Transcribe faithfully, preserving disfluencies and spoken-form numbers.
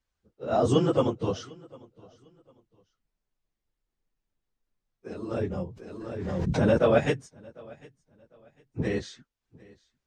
اظن تمنتاشر. الله ينور الله ينور. ثلاثة واحد. ماشي.